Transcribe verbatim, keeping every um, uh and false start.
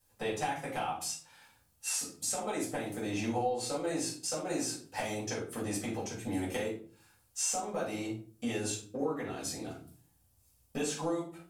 They attack the cops. S- somebody's paying for these U-Hauls. Somebody's somebody's paying to, for these people to communicate. Somebody is organizing them. This group